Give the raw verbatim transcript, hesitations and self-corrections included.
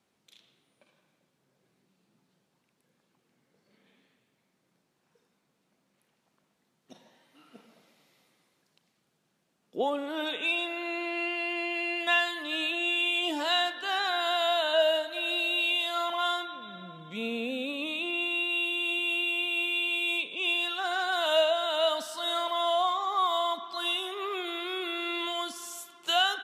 قل إنني هداني ربي إلى صراط